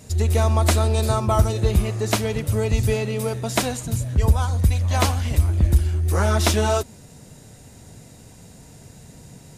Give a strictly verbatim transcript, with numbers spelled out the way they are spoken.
Stick out my tongue and I'm about ready to hit this pretty, pretty bitty with persistence. Yo, I don't think y'all hit me. Brown sugar.